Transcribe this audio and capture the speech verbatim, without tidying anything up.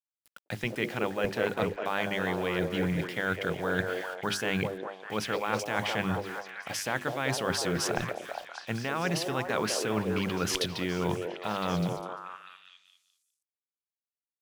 I think they kind of lent a, a binary way of viewing the character, where we're saying, was her last action a sacrifice or a suicide? And now I just feel like that was so needless to do. Um,